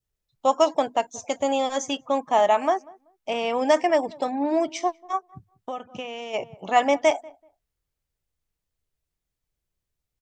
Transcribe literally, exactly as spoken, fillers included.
pocos contactos que he tenido así con Kdramas. Eh, una que me gustó mucho porque realmente